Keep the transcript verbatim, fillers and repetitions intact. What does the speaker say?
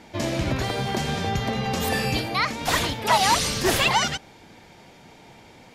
みんな行くわよ。